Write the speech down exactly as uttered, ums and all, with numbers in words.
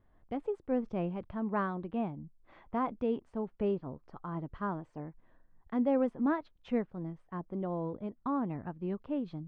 Bessie's birthday had come round again, that date so fatal to Ida Palliser, and there was much cheerfulness at the Knoll in honour of the occasion.